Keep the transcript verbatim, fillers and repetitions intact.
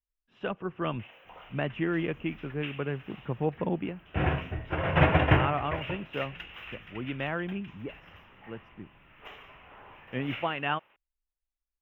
suffer from Magyriacophobia? I don't, I don't think so. Okay. Will you marry me? Yes. Let's do it. And you find out